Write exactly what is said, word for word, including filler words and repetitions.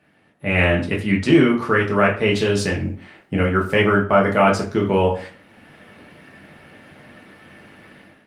And if you do create the right pages and, you know, you're favored by the gods of Google,